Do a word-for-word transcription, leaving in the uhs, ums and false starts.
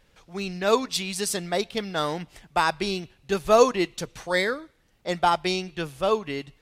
We know Jesus and make him known by being devoted to prayer and by being devoted